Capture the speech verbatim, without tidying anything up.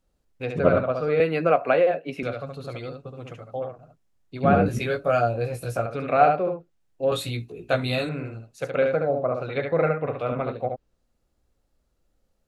Este, me la paso bien yendo a la playa y si vas con tus amigos, pues mucho mejor, ¿no? Igual te sirve para desestresarte un rato o si también se presta como para salir a correr por todo el malecón.